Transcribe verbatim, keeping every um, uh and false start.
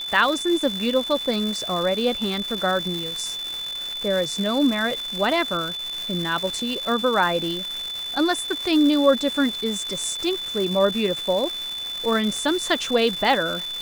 thousands of beautiful things already at hand for garden use. There is no merit whatever in novelty or variety, unless the thing new or different is distinctly more beautiful, or in some such way better